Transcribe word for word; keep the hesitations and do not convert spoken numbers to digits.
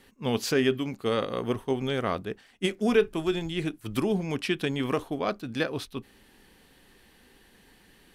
Ну, це є думка Верховної Ради. І уряд повинен їх в другому читанні врахувати для остаточного.